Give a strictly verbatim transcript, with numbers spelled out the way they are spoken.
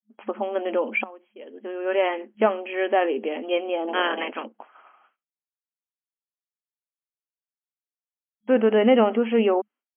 普通的那种烧茄子，就有点酱汁在里边，黏黏的那种。对对对，那种就是有